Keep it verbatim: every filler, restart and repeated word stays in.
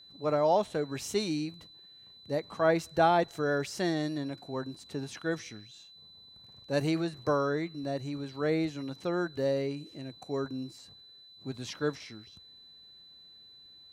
what I also received, that Christ died for our sin in accordance to the Scriptures, that he was buried, and that he was raised on the third day in accordance with the Scriptures.